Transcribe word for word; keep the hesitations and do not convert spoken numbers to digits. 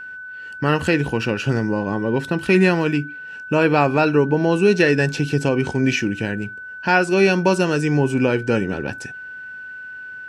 منم خیلی خوشحال شدم واقعا و گفتم خیلی عالی. لایو اول رو با موضوع جدیدن چه کتابی خوندی شروع کردیم. هر از گاهی هم بازم از این موضوع لایو داریم البته.